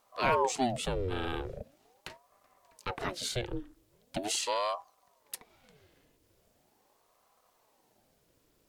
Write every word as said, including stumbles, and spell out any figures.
Jeg er en muslim, som øh, er praktiserende. Det vil sige,